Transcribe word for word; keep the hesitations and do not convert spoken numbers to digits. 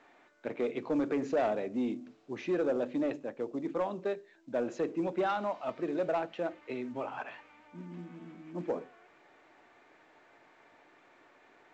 perché è come pensare di uscire dalla finestra che ho qui di fronte, dal settimo piano, aprire le braccia e volare. Non puoi.